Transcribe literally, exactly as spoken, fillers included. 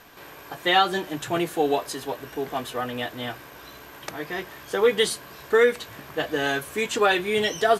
one thousand twenty-four watts is what the pool pump's running at now. Okay, so we've just proved that the Future Wave unit does